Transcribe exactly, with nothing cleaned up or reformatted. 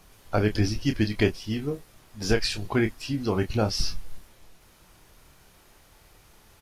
Avec les équipes éducatives, des actions collectives dans les classes.